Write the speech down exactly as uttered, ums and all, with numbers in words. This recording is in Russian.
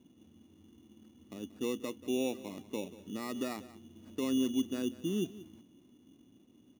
А что так плохо, то надо что-нибудь найти?